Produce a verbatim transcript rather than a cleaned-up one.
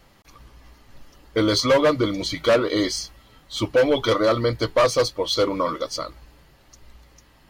El eslogan del musical es "Supongo que realmente pasas por ser un holgazán".